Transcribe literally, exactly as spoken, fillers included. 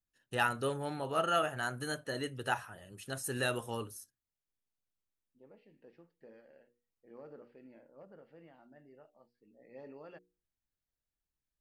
هي عندهم هم بره، واحنا عندنا التقليد بتاعها، يعني مش نفس اللعبة خالص. يا باشا انت شفت آه، الواد رافينيا الواد رافينيا عمال يرقص في العيال ولا